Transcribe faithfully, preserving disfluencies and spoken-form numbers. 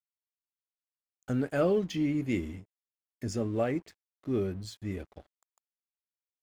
An L G V is a light goods vehicle.